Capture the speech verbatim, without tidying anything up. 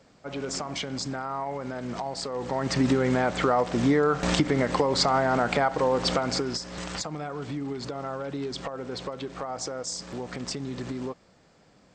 budget assumptions now, and then also going to be doing that throughout the year, keeping a close eye on our capital expenses. Some of that review was done already as part of this budget process. We'll continue to be looking